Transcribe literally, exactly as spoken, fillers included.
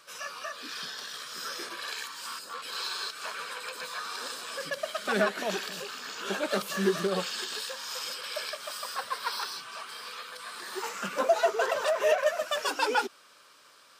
Pourquoi t'as filé dehors?